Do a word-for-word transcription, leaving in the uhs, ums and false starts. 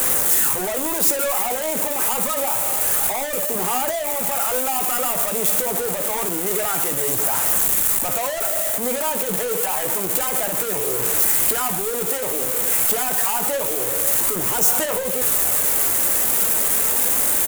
वयुरसिलु अलैकुम हफ़ज़ा, और तुम्हारे ऊपर अल्लाह ताला फरिश्तों को बतौर निगरां के भेजता है, बतौर निगरां के भेजता है। तुम क्या करते हो, क्या बोलते हो, क्या खाते हो, तुम हंसते हो कि